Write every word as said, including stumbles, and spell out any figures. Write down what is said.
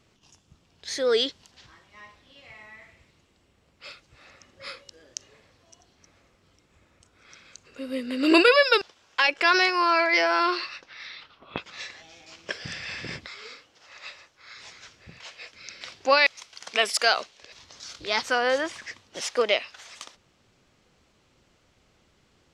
Silly. I coming, Wario. Boy, let's go. Yeah, so let's let's go there.